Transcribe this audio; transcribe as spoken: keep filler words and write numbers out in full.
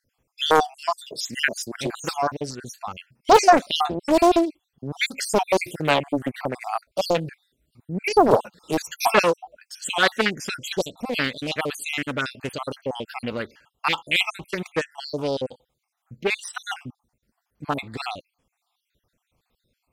Oh, snaps, like, the articles is funny. Here's our thing, really weeks away from that movie coming up, and no one is so, so I think, so to the point, and like I was saying about this article, kind of like, I, I don't think that Marvel, based on my gut,